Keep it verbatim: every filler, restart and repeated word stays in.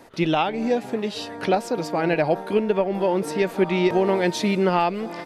Die Lage hier finde ich klasse. Das war einer der Hauptgründe, warum wir uns hier für die Wohnung entschieden haben.